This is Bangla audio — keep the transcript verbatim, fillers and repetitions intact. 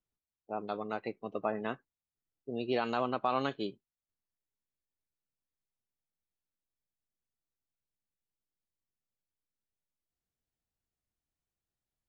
রান্না বান্না ঠিক মতো পারি না। তুমি কি রান্না বান্না পারো নাকি?